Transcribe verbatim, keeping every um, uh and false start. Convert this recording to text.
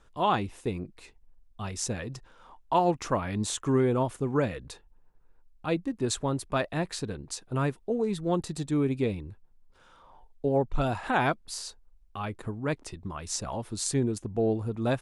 "I think," I said, "I'll try and screw it off the red. I did this once by accident, and I've always wanted to do it again." Or perhaps, I corrected myself as soon as the ball had left